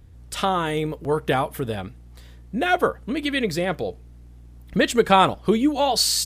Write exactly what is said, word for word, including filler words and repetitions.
time worked out for them? Never. Let me give you an example. Mitch McConnell, who you all